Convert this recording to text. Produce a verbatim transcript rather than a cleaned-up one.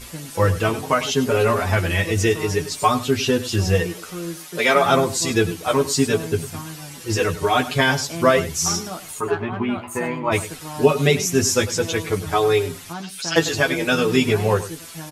or a dumb question, but I don't have an. Is it is it sponsorships? Is it like I don't I don't see the I don't see the. the Is it a broadcast rights for the midweek thing? Like, what makes this like such a compelling, besides just having another league and more